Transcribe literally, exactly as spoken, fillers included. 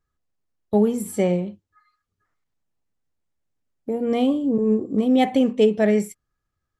Pois é, eu nem, nem me atentei para esse.